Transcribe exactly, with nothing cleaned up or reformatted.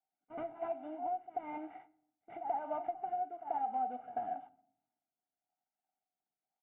اولین گفتن پسر با پسر و دختر با دختر.